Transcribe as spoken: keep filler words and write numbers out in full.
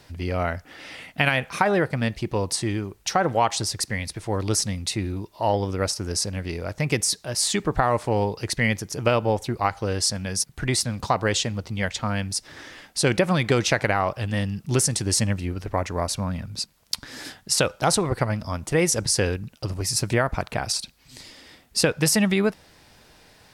V R. And I highly recommend people to try to watch this experience before listening to all of the rest of this interview. I think it's a super powerful experience. It's available through Oculus and is produced in collaboration with the New York Times. So definitely go check it out and then listen to this interview with Roger Ross Williams. So that's what we're covering on today's episode of the Voices of V R podcast. So this interview with